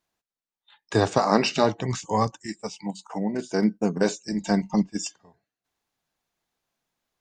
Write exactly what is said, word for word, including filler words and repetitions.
Der Veranstaltungsort ist das Moscone Center West in San Francisco.